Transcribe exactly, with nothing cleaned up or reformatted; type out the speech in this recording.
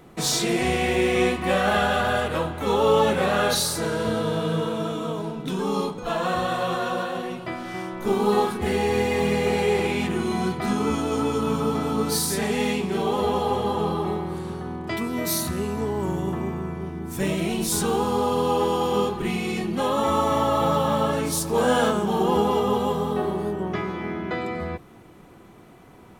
chegar ao coração do Pai, Cordeiro do Senhor, do Senhor, vem sobre nós com amor.